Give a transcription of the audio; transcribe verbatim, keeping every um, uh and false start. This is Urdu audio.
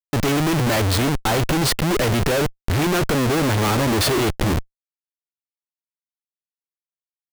انٹرٹینمنٹ میگزین آئیکنز کی ایڈیٹر رینا کنڈو مہمانوں میں سے ایک تھی۔